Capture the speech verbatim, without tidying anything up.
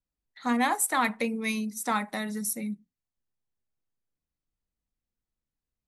हाँ ना, स्टार्टिंग में ही स्टार्टर जैसे।